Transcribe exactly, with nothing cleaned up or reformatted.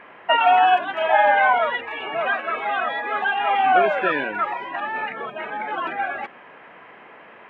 No stands.